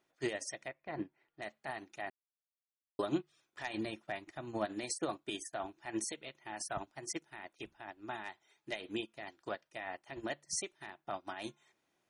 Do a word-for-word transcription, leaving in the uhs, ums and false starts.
เพื่อสกัดกั้นและต้านการหลวงภายในแขวงขมวนในช่วงปีสองพันสิบเอ็ดถึงสองพันสิบห้าที่ผ่านมาได้มีการกวดกาทั้งหมดสิบห้าเป้าหมาย